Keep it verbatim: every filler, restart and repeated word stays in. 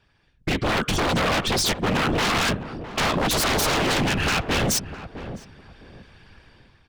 people are told they're autistic when they're not, uh, which is also a thing that happens.